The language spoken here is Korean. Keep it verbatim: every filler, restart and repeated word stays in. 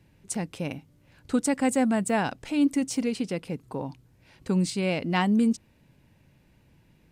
도착해 도착하자마자 페인트 칠을 시작했고 동시에 난민